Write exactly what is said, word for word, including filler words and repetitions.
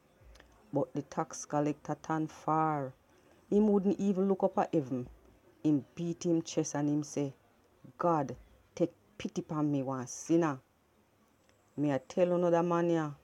But the tax collector turned far. Him wouldn't even look up at heaven. Him beat him chest and him say, God, take pity upon me one sinner. Me I tell another man here,